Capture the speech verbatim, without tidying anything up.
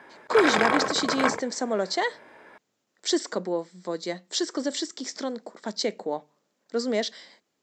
Kuźwa, wiesz co się dzieje z tym w samolocie? Wszystko było w wodzie. Wszystko ze wszystkich stron, kurwa, ciekło. Rozumiesz?